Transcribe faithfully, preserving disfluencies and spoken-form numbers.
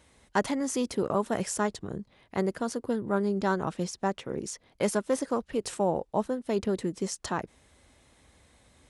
A tendency to overexcitement and the consequent running down of his batteries is a physical pitfall often fatal to this type.